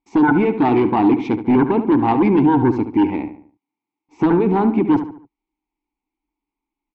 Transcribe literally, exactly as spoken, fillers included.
संघीय कार्यपालिक शक्तियों पर प्रभावी नहीं हो सकती है। संविधान की